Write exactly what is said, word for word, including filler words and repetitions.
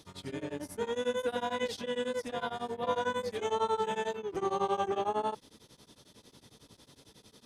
却死在十架挽救人堕落。